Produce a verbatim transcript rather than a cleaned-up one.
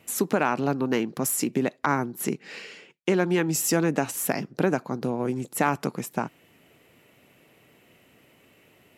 superarla non è impossibile, anzi, è la mia missione da sempre, da quando ho iniziato questa